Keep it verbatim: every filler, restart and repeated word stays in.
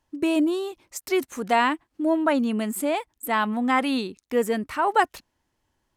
बेनि स्ट्रिट फुडआ मुम्बाइनि मोनसे जामुंआरि गोजोनथाव बाथ्रा।